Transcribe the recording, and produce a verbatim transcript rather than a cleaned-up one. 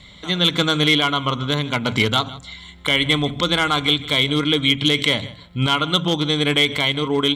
പറഞ്ഞു നിൽക്കുന്ന നിലയിലാണ് മൃതദേഹം കണ്ടെത്തിയത്. കഴിഞ്ഞ മുപ്പതിനാണ് അഖിൽ കൈനൂരിലെ വീട്ടിലേക്ക് നടന്നു പോകുന്നതിനിടെ കൈനൂർ റോഡിൽ